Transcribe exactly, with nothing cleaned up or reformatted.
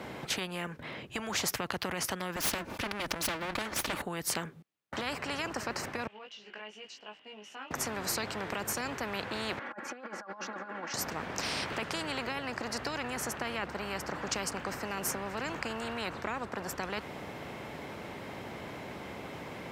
Имущество, которое становится предметом залога, страхуется. Для их клиентов это в первую очередь грозит штрафными санкциями, высокими процентами и потерей заложенного имущества. Такие нелегальные кредиторы не состоят в реестрах участников финансового рынка и не имеют права предоставлять